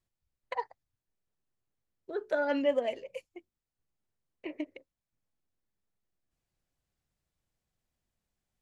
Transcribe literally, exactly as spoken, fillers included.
Justo donde duele.